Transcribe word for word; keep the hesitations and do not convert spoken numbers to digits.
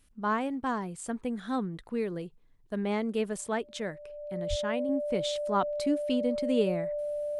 By and by, something hummed queerly. The man gave a slight jerk, and a shining fish flopped two feet into the air.